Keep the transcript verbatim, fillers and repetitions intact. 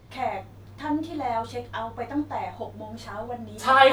แขกท่านที่แล้วเช็คเอาท์ไปตั้งแต่หกโมงเช้าวันนี้ใช่